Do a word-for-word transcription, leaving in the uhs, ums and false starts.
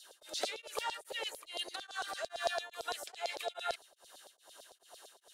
Jesus is in my